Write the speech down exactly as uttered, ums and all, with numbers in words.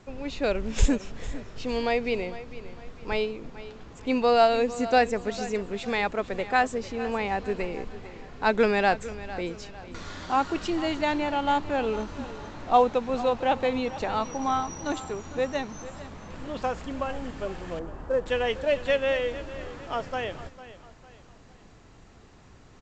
ușor și mult mai bine. Mai schimbă situația pur și simplu și mai aproape de casă și nu mai e atât de aglomerat pe aici. Acum cincizeci de ani era la fel. Autobuzul oprea pe Mircea. Acum, nu știu, vedem. Nu s-a schimbat nimic pentru noi. Trecerea-i trecere, asta e.